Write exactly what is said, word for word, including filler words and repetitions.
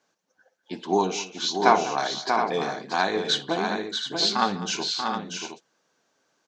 It was starlight, and I explained the signs of